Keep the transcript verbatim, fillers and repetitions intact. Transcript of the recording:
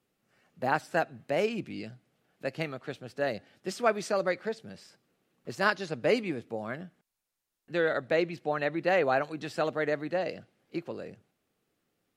That's that baby that came on Christmas Day. This is why we celebrate Christmas. It's not just a baby was born. There are babies born every day. Why don't we just celebrate every day equally?